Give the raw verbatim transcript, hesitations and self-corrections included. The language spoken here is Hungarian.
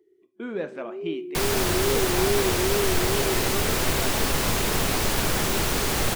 Ő ezzel a hét év.